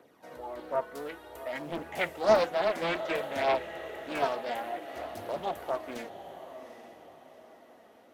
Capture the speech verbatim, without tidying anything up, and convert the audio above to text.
more properly. And, and plus, I mentioned that, you know, that bubble puppy